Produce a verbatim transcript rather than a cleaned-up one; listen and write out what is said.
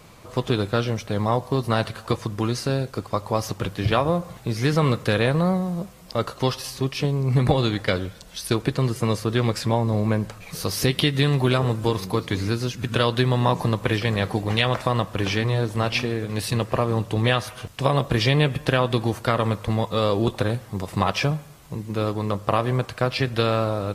Каквото и да кажем, ще е малко, знаете какъв футболист е, каква класа притежава. Излизам на терена, а какво ще се случи, не мога да ви кажа. Ще се опитам да се насладя максимално на момента. С всеки един голям отбор, с който излизаш, би трябвало да има малко напрежение. Ако го няма това напрежение, значи не си на правилното място. Това напрежение би трябвало да го вкараме тума, а, утре в матча, да го направим така, че да